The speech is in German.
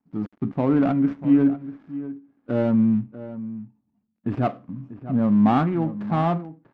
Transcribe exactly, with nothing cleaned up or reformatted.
das Tutorial angespielt. Ähm, ich habe hab mir Mario Kart